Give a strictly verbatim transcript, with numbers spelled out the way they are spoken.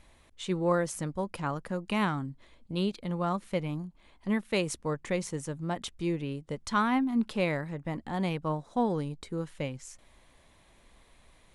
She wore a simple calico gown, neat and well-fitting, and her face bore traces of much beauty that time and care had been unable wholly to efface.